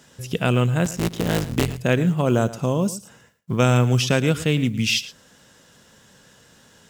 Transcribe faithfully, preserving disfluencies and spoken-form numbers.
که الان هست یکی از بهترین حالت هاست و مشتری ها خیلی بیشتر